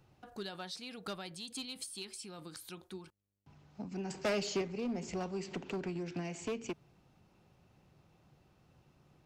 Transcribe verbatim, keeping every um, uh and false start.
куда вошли руководители всех силовых структур. В настоящее время силовые структуры Южной Осетии